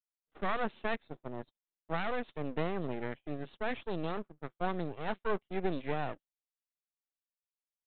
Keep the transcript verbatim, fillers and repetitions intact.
Prada saxophonist, flautist, and band leader, she's especially known for performing Afro-Cuban jazz.